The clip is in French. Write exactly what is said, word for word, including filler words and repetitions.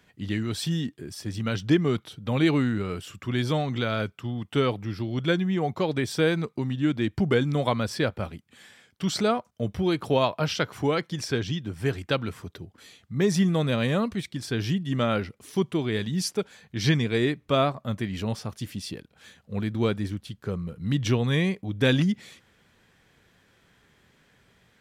Il y a eu aussi ces images d'émeutes dans les rues, euh, sous tous les angles, à toute heure du jour ou de la nuit, ou encore des scènes au milieu des poubelles non ramassées à Paris. Tout cela, on pourrait croire à chaque fois qu'il s'agit de véritables photos. Mais il n'en est rien puisqu'il s'agit d'images photoréalistes générées par intelligence artificielle. On les doit à des outils comme Midjourney ou D A L L-E.